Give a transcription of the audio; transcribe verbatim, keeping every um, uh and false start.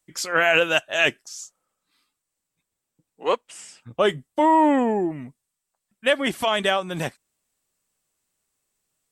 takes her out of the hex. Whoops. Like, boom! Then we find out in the next